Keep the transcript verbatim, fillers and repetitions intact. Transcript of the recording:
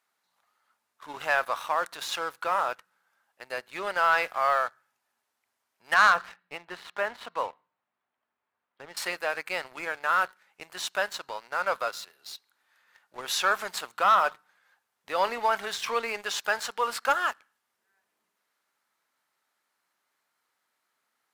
who have a heart to serve God, and that you and I are not indispensable. Let me say that again. We are not indispensable. None of us is. We're servants of God. The only one who's truly indispensable is God.